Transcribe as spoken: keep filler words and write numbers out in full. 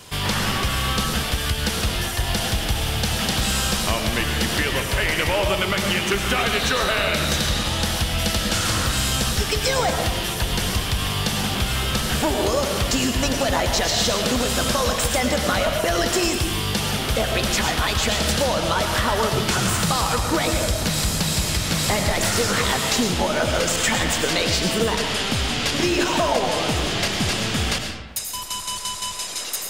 I'll make you feel the pain of all the Namekians who died at your hands! You can do it! Fool! Do you think what I just showed you was the full extent of my abilities? Every time I transform, my power becomes far greater. And I still have two more of those transformations left. Behold!